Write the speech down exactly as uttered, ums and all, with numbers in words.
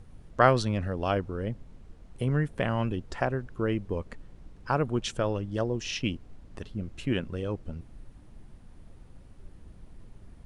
Browsing in her library, Amory found a tattered gray book, out of which fell a yellow sheet that he impudently opened.